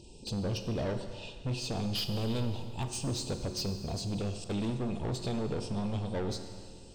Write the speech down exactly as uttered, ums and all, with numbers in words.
Zum Beispiel auch nicht so einen schnellen Abfluss der Patienten, also wieder Verlegung aus der Notaufnahme heraus,